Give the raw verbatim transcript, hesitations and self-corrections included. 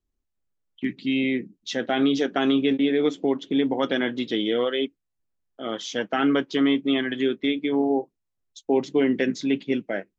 क्योंकि शैतानी शैतानी के लिए देखो स्पोर्ट्स के लिए बहुत एनर्जी चाहिए, और एक अ, शैतान बच्चे में इतनी एनर्जी होती है कि वो स्पोर्ट्स को इंटेंसली खेल पाए।